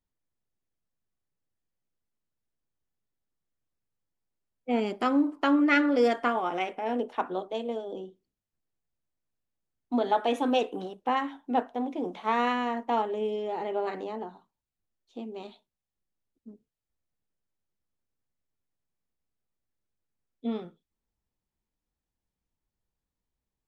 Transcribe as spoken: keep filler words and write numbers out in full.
แต่ต้องต้องนั่งเรือต่ออะไรปะหรือขับรถได้เลยเหมือนเราไปเสม็ดงี้ปะแบบต้องถึงท่าต่อเรืออะไรประมาณเนี้ยเหรอใช่ไหมอืม